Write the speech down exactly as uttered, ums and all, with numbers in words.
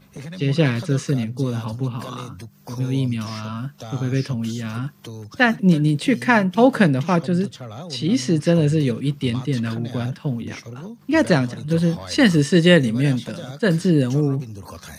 接下来这四年过得好不好啊？有没有疫苗啊？会不会被统一啊？但你你去看 token 的话，就是其实真的是有一点点的无关痛痒啦。应该这样讲，就是现实世界里面的政治人物